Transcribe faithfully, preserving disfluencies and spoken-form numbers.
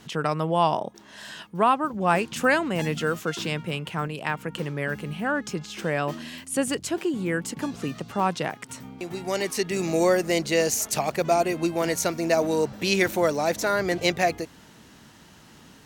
pictured on the wall. Robert White, trail manager for Champaign County African American Heritage Trail, says it took a year to complete the project. We wanted to do more than just talk about it. We wanted something that will be here for a lifetime and impact the